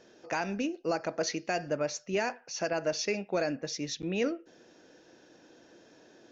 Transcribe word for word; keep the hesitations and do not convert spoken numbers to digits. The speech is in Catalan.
canvi, la capacitat de bestiar serà de cent quaranta-sis mil